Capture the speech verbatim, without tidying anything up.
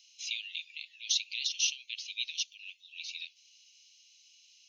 Acción libre: los ingresos son percibidos por la publicidad.